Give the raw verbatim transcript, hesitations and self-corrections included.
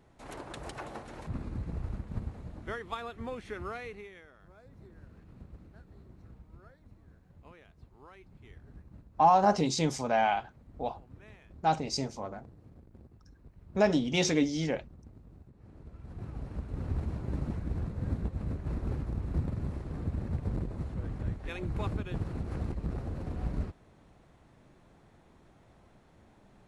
Very violent motion right here. Right here. That means right here. Oh yeah, it's right here. 哦，他挺幸福的，哇，那挺幸福的。那你一定是个 E 人。Getting buffeted.